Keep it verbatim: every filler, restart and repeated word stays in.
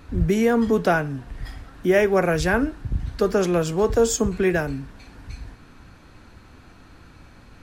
Vi embotant i aigua rajant, totes les bótes s'ompliran.